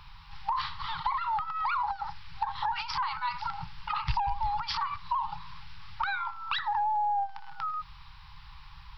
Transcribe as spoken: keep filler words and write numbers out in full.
What are you saying, Max? Max, what are you saying?